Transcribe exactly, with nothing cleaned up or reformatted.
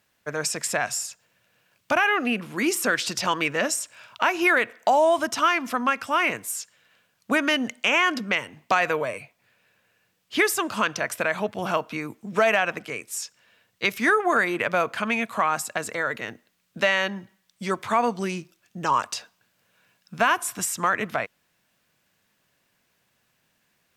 for their success. But I don't need research to tell me this. I hear it all the time from my clients. Women and men, by the way. Here's some context that I hope will help you right out of the gates. If you're worried about coming across as arrogant, then you're probably not. That's the smart advice.